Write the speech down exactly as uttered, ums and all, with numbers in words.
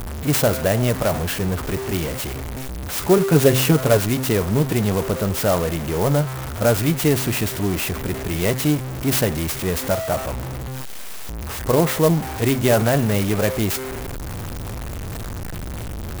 и создания промышленных предприятий. Сколько за счет развития внутреннего потенциала региона, развития существующих предприятий и содействия стартапам. В прошлом региональная европейская